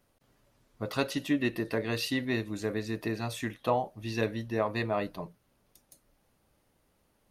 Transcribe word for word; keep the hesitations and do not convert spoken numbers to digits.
Votre attitude était agressive et vous avez été insultant vis-à-vis d'Hervé Mariton.